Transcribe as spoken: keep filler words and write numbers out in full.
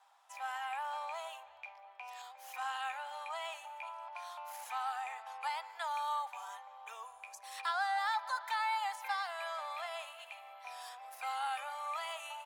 Far away, far away, far when no one knows. Our love could carry us far away, far away.